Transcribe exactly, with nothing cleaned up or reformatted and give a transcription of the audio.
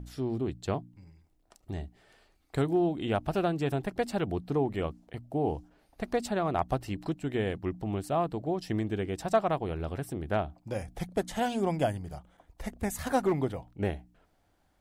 수도 있죠. 네. 결국 이 아파트 단지에서는 택배차를 못 들어오게 했고 택배 차량은 아파트 입구 쪽에 물품을 쌓아두고 주민들에게 찾아가라고 연락을 했습니다. 네. 택배 차량이 그런 게 아닙니다. 택배사가 그런 거죠. 네.